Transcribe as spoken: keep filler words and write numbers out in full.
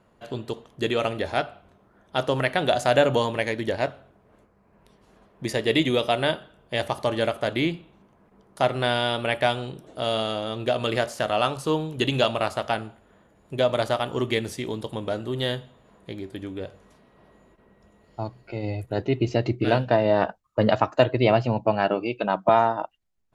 untuk jadi orang jahat, atau mereka nggak sadar bahwa mereka itu jahat. Bisa jadi juga karena ya faktor jarak tadi, karena mereka nggak uh, melihat secara langsung, jadi nggak merasakan nggak merasakan urgensi untuk membantunya, kayak gitu juga. Oke, berarti bisa dibilang nah. kayak banyak faktor gitu ya Mas yang mempengaruhi kenapa